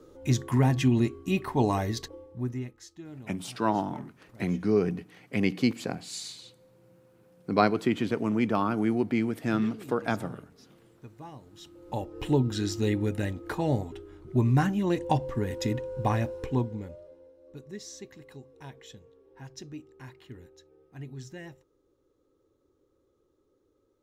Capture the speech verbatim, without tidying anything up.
is gradually equalized with the external and strong and good, and he keeps us. The Bible teaches that when we die, we will be with him forever. The valves, or plugs as they were then called, were manually operated by a plugman. But this cyclical action had to be accurate, and it was therefore